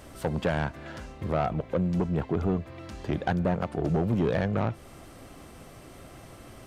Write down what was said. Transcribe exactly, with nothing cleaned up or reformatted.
phòng trà và một album nhạc quê hương, thì anh đang ấp ủ bốn dự án đó.